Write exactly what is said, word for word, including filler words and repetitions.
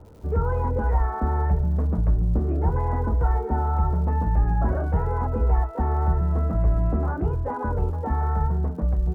Yo voy a llorar si no me dan un palo para romper la piñata. Mamita, mamita,